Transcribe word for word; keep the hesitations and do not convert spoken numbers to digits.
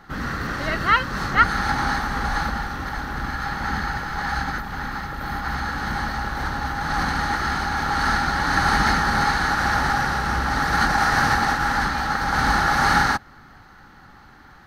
Are you okay? Yeah?